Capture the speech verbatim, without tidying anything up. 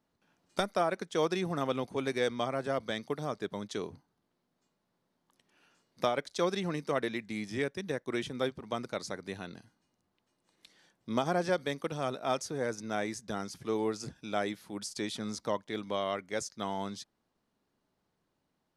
ਤਾਂ ਤਾਰਕ ਚੌਧਰੀ ਹੁਣਾਂ ਵੱਲੋਂ ਖੋਲ੍ਹੇ ਗਏ ਮਹਾਰਾਜਾ ਬੈਂਕੁਟ ਹਾਲ ਤੇ ਪਹੁੰਚੋ। ਤਾਰਕ ਚੌਧਰੀ ਹੁਣੀ ਤੁਹਾਡੇ ਲਈ ਡੀਜੇ ਅਤੇ ਡੈਕੋਰੇਸ਼ਨ ਦਾ ਵੀ ਪ੍ਰਬੰਧ ਕਰ ਸਕਦੇ ਹਨ। Maharaja Banquet Hall also has nice dance floors, live food stations, cocktail bar, guest lounge,